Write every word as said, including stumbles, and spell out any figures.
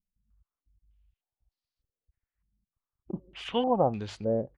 そうなんですね。